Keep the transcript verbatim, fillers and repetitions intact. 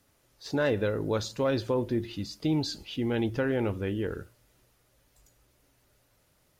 Snyder was twice voted his team's Humanitarian of the Year.